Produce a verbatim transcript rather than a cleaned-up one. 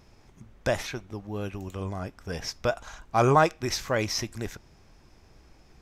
better the word order like this, but I like this phrase significant.